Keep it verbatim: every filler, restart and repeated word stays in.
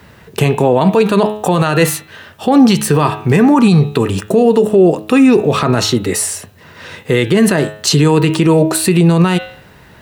健康ワンポイントのコーナーです。本日はメモリンとリコード法というお話です。えー、現在治療できるお薬のない